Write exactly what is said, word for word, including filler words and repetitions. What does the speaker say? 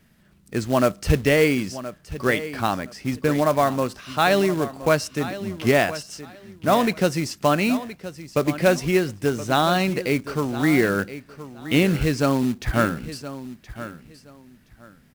is one of today's, one of today's great comics. He's been one of our most highly requested highly guests, requested not only because he's funny, because he's but because he has designed, he has a, designed career a career in his own terms. In his own terms.